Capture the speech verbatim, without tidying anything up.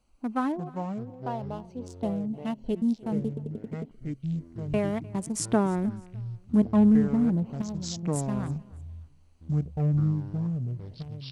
The violence by a mossy stone half hidden from view, fair as a star, with only one of the sky. With only one of the